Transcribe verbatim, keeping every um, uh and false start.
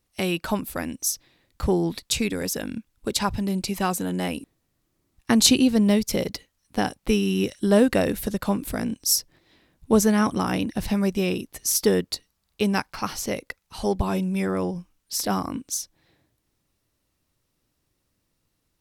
a conference called Tudorism, which happened in two thousand eight. And she even noted that the logo for the conference was an outline of Henry the Eighth stood in that classic Holbein mural stance.